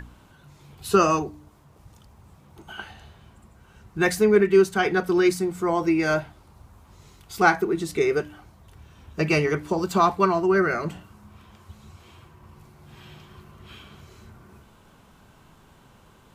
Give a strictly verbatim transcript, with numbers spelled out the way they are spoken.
So the next thing we're going to do is tighten up the lacing for all the uh, slack that we just gave it. Again, you're going to pull the top one all the way around.